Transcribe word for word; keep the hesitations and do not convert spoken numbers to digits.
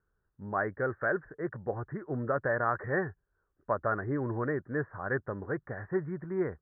Michael Phelps ایک بہت ہی عمدہ تیراک ہیں۔ پتہ نہیں انہوں نے اتنے سارے تمغے کیسے جیت لیے۔